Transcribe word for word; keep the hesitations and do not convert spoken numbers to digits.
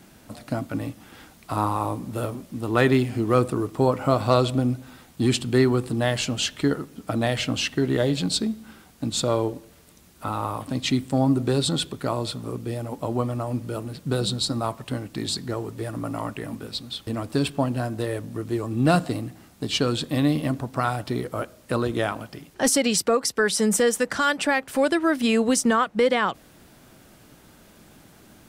the company. Uh, the, the lady who wrote the report, her husband used to be with the National Security, a National Security Agency, and so uh, I think she formed the business because of it being a, a women-owned business, business and the opportunities that go with being a minority-owned business. You know, at this point in time, they have revealed nothing that shows any impropriety or illegality. A city spokesperson says the contract for the review was not bid out.